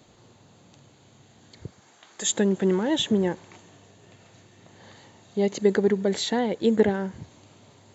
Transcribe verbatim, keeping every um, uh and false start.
Ты что, не понимаешь меня? Я тебе говорю, большая игра.